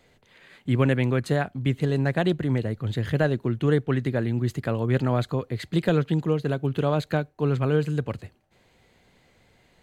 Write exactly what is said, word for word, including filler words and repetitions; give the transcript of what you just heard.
Ibone Bengoechea, vicelehendakari primera y consejera de Cultura y Política Lingüística al Gobierno vasco, explica los vínculos de la cultura vasca con los valores del deporte.